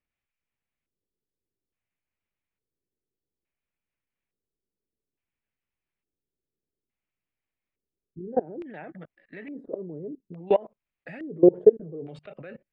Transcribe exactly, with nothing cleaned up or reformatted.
نعم، نعم، لدي سؤال مهم، وهو هل البلوكشين هو المستقبل؟